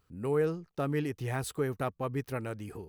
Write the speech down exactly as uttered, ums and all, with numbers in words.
Noel Tamil इतिहासको एउटा पवित्र नदी हो।